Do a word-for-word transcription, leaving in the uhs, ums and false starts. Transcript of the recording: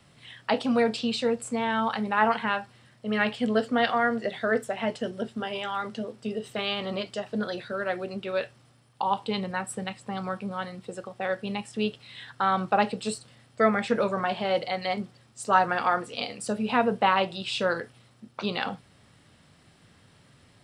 I can wear t-shirts now. I mean, I don't have, I mean, I can lift my arms. It hurts. I had to lift my arm to do the fan, and it definitely hurt. I wouldn't do it often, and that's the next thing I'm working on in physical therapy next week. Um, but I could just throw my shirt over my head and then slide my arms in. So if you have a baggy shirt, you know,